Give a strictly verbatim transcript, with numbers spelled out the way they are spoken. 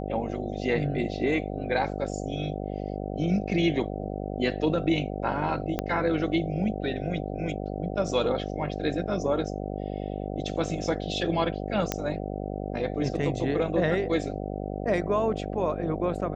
É um jogo de R P G com um gráfico assim incrível, pô. E é todo ambientado. E, cara, eu joguei muito ele, muito, muito, muitas horas. Eu acho que foi umas trezentas horas. E, tipo assim, só que chega uma hora que cansa, né? Aí é por isso Entendi. que eu tô procurando outra é, coisa. É igual, tipo, ó, eu gostava